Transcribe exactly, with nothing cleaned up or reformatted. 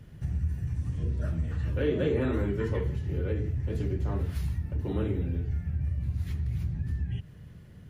They they animated this whole shit. Yeah, they they took the time. They put money into this.